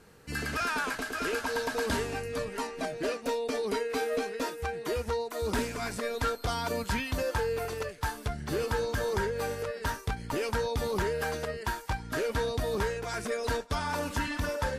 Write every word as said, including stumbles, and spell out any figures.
Eu vou morrer, eu vou morrer, eu vou morrer, mas eu não paro de beber. Eu vou morrer, eu vou morrer, eu vou morrer, mas eu não paro de beber.